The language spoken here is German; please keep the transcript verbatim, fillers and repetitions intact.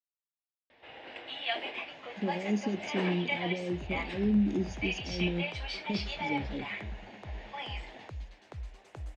Voraussetzung, aber vor allem ist es eine Kopfsache.